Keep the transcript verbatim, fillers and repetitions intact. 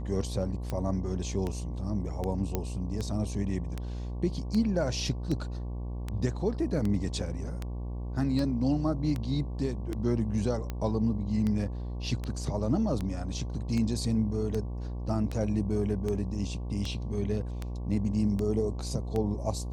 görsellik falan böyle şey olsun, tamam mı? Bir havamız olsun diye sana söyleyebilir. Peki illa şıklık dekolteden mi geçer ya? Hani yani normal bir giyip de böyle güzel alımlı bir giyimle şıklık sağlanamaz mı yani? Şıklık deyince senin böyle dantelli böyle böyle değişik değişik böyle ne bileyim böyle kısa kol,